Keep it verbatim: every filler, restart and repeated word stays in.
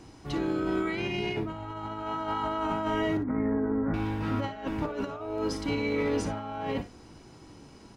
to remind you that for those tears I